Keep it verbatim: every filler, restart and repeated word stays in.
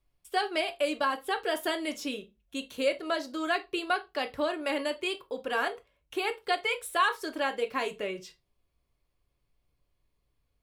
सबमे एहि बातसँ प्रसन्न छी कि खेत मजदूरक टीमक कठोर मेहनतिक उपरान्त खेत कतेक साफ सुथरा देखाइत अछि।